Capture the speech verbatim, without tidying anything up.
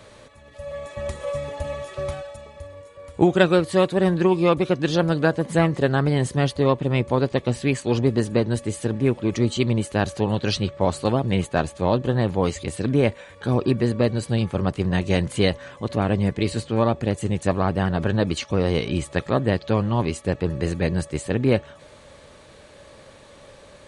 U Kragujevcu je otvoren drugi objekat državnog data centra namenjen smeštaju opreme i podataka svih službi bezbednosti Srbije, uključujući Ministarstvo unutrašnjih poslova, Ministarstvo odbrane, Vojske Srbije, kao i Bezbednosno-informativne agencije. Otvaranju je prisustvovala predsjednica vlade Ana Brnabić, koja je istakla da je to novi stepen bezbednosti Srbije